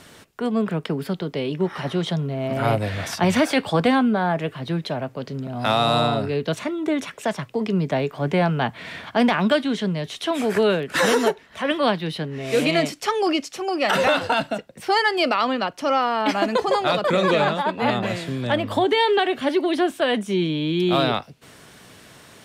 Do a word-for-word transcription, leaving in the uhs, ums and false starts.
꿈은 그렇게 웃어도 돼. 이 곡 가져오셨네. 아, 네, 맞습니다. 아니 사실 거대한 말을 가져올 줄 알았거든요. 아. 여기 또 산들 작사 작곡입니다. 이 거대한 말. 아 근데 안 가져오셨네요. 추천곡을 다른 거 다른 거 가져오셨네. 여기는 추천곡이 추천곡이 아니라 소연 언니의 마음을 맞춰라라는 코너인 것 아, 같아요. 그런 거요? 네. 아, 아니 거대한 말을 가지고 오셨어야지. 아,